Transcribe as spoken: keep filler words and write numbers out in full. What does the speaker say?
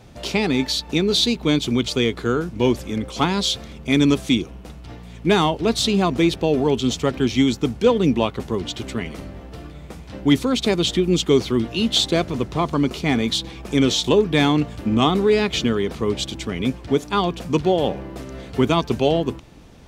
mechanics in the sequence in which they occur, both in class and in the field. Now, let's see how Baseball World's instructors use the building block approach to training. We first have the students go through each step of the proper mechanics in a slowed-down, non-reactionary approach to training without the ball. Without the ball, the